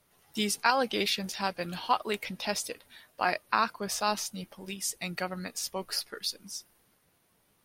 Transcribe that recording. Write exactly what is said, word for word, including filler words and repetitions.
These allegations have been hotly contested by Akwesasne police and government spokespersons.